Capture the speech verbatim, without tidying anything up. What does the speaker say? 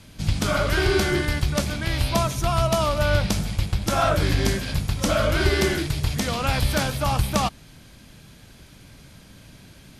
David, non tenis mašalove. David, David, i one se zasta.